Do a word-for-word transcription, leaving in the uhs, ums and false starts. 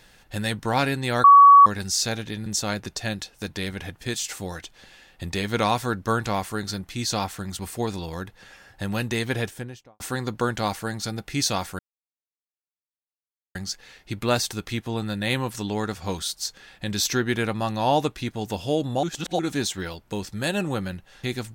And they brought in the ark and set it inside the tent that David had pitched for it. And David offered burnt offerings and peace offerings before the Lord. And when David had finished offering the burnt offerings and the peace offerings, he blessed the people in the name of the Lord of hosts, and distributed among all the people the whole multitude of Israel, both men and women, a cake of